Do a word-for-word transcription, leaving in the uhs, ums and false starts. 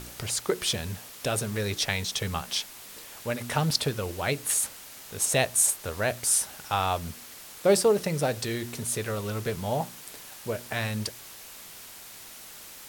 prescription doesn't really change too much. When it comes to the weights, the sets, the reps, um, those sort of things I do consider a little bit more. And